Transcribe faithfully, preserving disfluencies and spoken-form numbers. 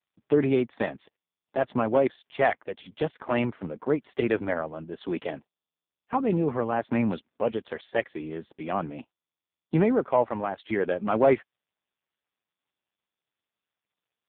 thirty-eight cents. That's my wife's check that she just claimed from the great state of Maryland this weekend. How they knew her last name was Budgets Are Sexy is beyond me. You may recall from last year that my wife